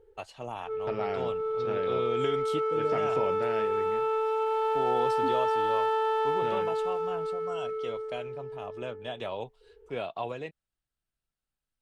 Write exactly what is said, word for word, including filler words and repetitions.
ตัดฉลาดฉเนาะคุณลาดต้นเอใช่อเอครับอลืมคิดไปเลยสั่งเลยอ่ะสอนได้อะไรเงี้ยโอ้สุดยอดสุดยอดโอ้ยคุณใช่ต้นมาชอบมากชอบมากเกี่ยวกับการคำถามอะไรแบบเนี้ยเดี๋ยวเผื่อเอาไว้เล่น